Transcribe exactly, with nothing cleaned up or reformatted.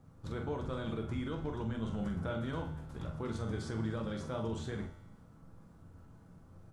Reportan el retiro, por lo menos momentáneo, de las fuerzas de seguridad del Estado cerca.